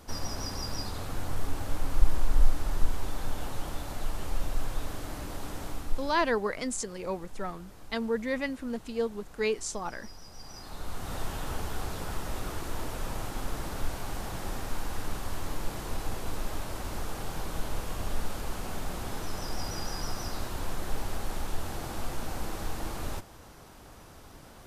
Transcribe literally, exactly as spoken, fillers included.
The latter were instantly overthrown, and were driven from the field with great slaughter.